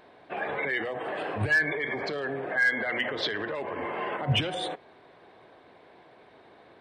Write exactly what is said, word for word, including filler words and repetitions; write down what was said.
There you go. Then it will turn and then we consider it open. I'm just